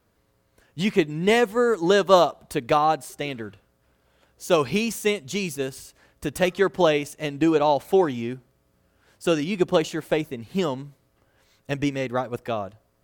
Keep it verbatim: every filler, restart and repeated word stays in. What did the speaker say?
You could never live up to God's standard. So He sent Jesus to take your place and do it all for you so that you could place your faith in Him and be made right with God.